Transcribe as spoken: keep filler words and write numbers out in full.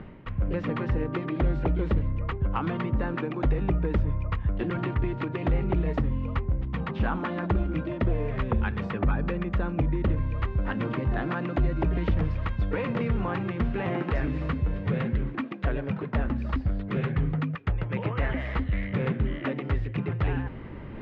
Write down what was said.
Lẹ́sẹ̀kẹsẹ̀, baby, lẹ́sẹ̀kẹsẹ̀. How many times dem go tell the person? They know they pay to they learn the lesson. Shamaya gbé mi débẹ̀. And it's a vibe anytime we dey there. I no get time, I no get the patience. Spread the money, plenty. Dance, bedu, tell them make we dance. Bedu, make it dance. Bedu, let the music in the play.